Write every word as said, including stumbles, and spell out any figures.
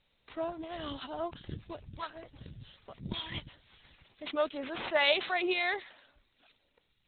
Pro now, ho. What, what, what, what? Hey, Smokey, is this safe right here?